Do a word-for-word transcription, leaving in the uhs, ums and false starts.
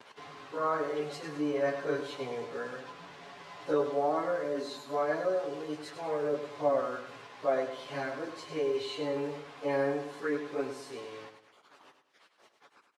brought into the echo chamber. The water is violently torn apart by cavitation and frequency.